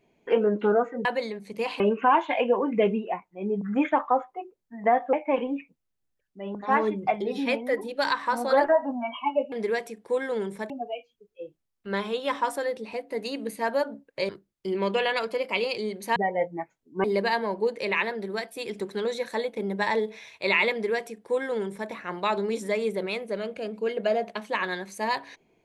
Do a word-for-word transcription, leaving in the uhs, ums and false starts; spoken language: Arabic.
من تراث قبل الانفتاح. ما ينفعش اجي اقول ده بيئه، لان دي ثقافتك، ده تاريخي، ما ما هو ينفعش تقللي الحتة منه دي بقى حصلت مجرد ان الحاجه دي دلوقتي كله منفتح. ما بقتش تتقال. ما هي حصلت الحتة دي بسبب الموضوع اللي انا قلت لك عليه، اللي بسبب بلد نفسه ما- اللي بقى موجود العالم دلوقتي. التكنولوجيا خلت ان بقى ال- العالم دلوقتي كله منفتح عن بعضه، مش زي زمان. زمان كان كل بلد قافلة على نفسها.